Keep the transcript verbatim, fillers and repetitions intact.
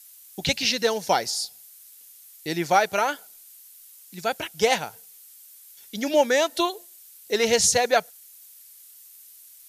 O que que Gideão faz? Ele vai para ele vai para a guerra. Em um momento, ele recebe a